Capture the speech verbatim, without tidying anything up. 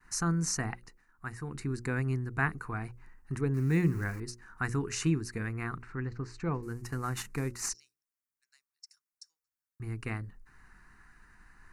Sun set, I thought he was going in the back way, and when the moon rose, I thought she was going out for a little stroll until I should go to sleep, and they would come and talk to me again.